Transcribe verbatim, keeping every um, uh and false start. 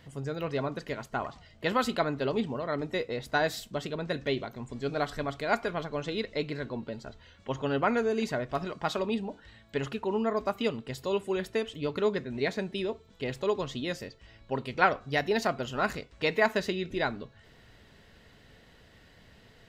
en función de los diamantes que gastabas. Que es básicamente lo mismo, ¿no? Realmente esta es básicamente el payback. En función de las gemas que gastes vas a conseguir X recompensas. Pues con el banner de Elizabeth pasa lo mismo, pero es que con una rotación que es todo el full steps, yo creo que tendría sentido que esto lo consiguieses. Porque claro, ya tienes al personaje. ¿Qué te hace seguir tirando?